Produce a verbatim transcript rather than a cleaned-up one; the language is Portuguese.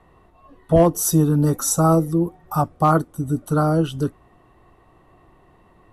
Pode ser anexado à parte de trás da